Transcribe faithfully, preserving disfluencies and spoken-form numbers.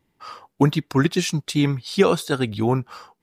Und die politischen Themen hier aus der Region